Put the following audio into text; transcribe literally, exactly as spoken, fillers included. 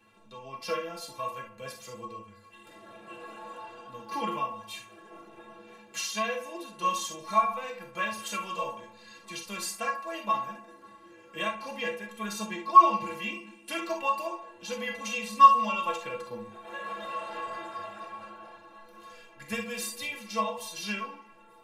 Dołączenia słuchawek bezprzewodowych. No kurwa mać. Przewód do słuchawek bezprzewodowych. Przecież to jest tak pojebane, jak kobiety, które sobie golą brwi tylko po to, żeby je później znowu malować kredką. Gdyby Steve Jobs żył